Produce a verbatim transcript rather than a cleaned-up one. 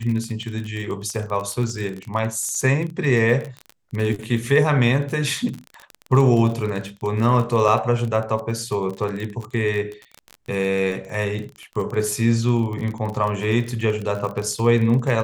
no sentido de observar os seus erros, mas sempre é meio que ferramentas pro outro, né? Tipo, não, eu tô lá para ajudar tal pessoa, eu tô ali porque é, é, tipo, eu preciso encontrar um jeito de ajudar tal pessoa e nunca ela